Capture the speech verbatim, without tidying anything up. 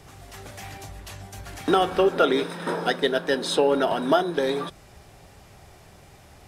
Not totally. I can attend sauna on Monday.